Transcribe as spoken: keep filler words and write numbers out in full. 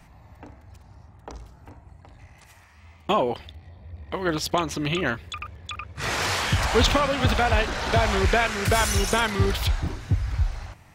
Oh. Oh, we're gonna spawn some here. Which probably was a bad, bad move, bad move, bad move, bad move.